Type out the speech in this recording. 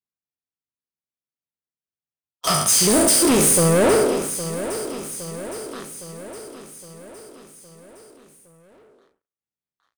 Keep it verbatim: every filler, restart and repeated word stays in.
아, 지하철이 있어요?